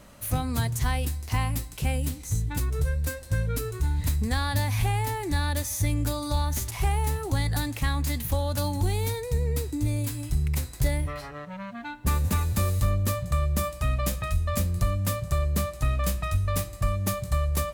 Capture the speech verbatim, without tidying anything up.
from my tight packed case. Not a hair, not a single lost hair went uncounted for the Winnick debt.